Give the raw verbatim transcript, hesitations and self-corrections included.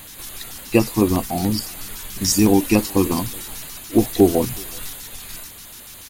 quatre-vingt-onze, zéro quatre-vingts Courcouronnes